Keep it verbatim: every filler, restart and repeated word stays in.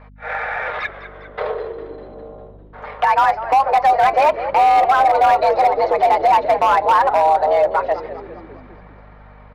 G'day guys, welcome to Get Selling Direct here, and one of the things we're doing is getting this weekend at D H P Bike one, or the new brushes.